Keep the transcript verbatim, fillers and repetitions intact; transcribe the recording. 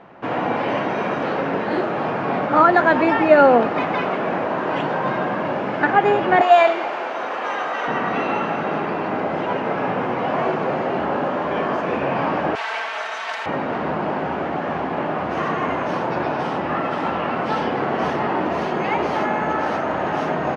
Oo, naka-video. Naka-date, Mariel.